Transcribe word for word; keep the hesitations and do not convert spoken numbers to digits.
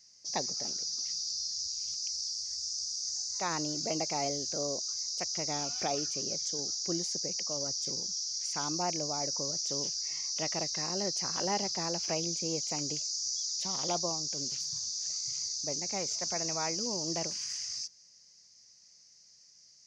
తగ్గుతుంది. కానీ బెండకాయలతో చక్కగా ఫ్రై చేయొచ్చు, పులుసు పెట్టుకోవచ్చు, సాంబార్లు వాడుకోవచ్చు, రకరకాల చాలా రకాల ఫ్రైలు చేయొచ్చండి. చాలా బాగుంటుంది. బెండకాయ ఇష్టపడని వాళ్ళు ఉండరు.